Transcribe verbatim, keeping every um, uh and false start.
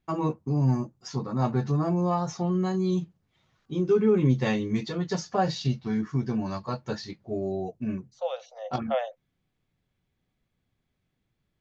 あの、うん、そうだな、ベトナムはそんなにインド料理みたいにめちゃめちゃスパイシーという風でもなかったし、こう、うん。そうですね。あのはい。